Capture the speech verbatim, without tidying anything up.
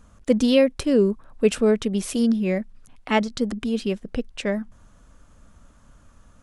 The deer, too, which were to be seen here, added to the beauty of the picture.